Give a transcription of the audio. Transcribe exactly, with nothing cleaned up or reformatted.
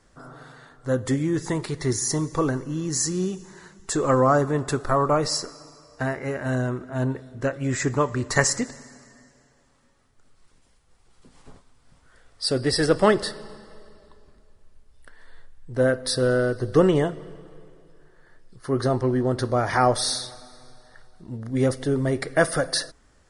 that do you think it is simple and easy to arrive into paradise uh, um, and that you should not be tested? So this is the point, that uh, the dunya, for example, we want to buy a house, we have to make effort